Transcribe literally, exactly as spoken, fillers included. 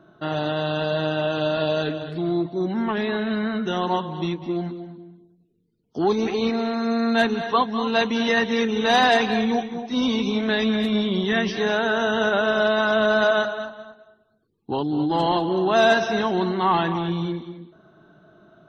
حاجوكم عند ربكم قل إن الفضل بيد الله يؤتيه من يشاء والله واسع عليم.